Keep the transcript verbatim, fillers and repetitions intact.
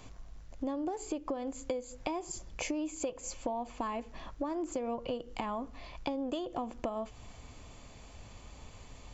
Number sequence is S three six four five one zero eight L and date of birth